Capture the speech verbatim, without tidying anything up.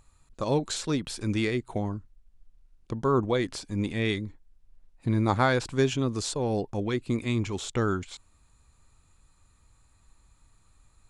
The oak sleeps in the acorn. The bird waits in the egg, and in the highest vision of the soul a waking angel stirs.